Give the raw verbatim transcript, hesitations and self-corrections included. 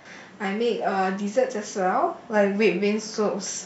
I make uh desserts as well like red bean soups